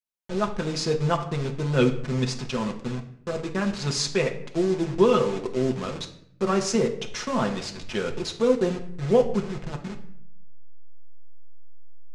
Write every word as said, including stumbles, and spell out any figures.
I luckily said nothing of the note from Mister Jonathan, for I began to suspect all the world almost. But I said, to try, Missus Jervis, well then, what would have happened?